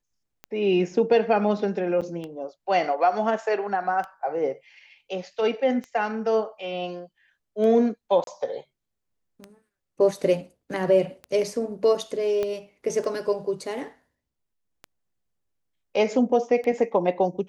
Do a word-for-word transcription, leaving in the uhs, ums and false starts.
Sí, súper famoso entre los niños. Bueno, vamos a hacer una más. A ver, estoy pensando en un postre. Postre. A ver, ¿es un postre que se come con cuchara? Es un postre que se come con cuchara.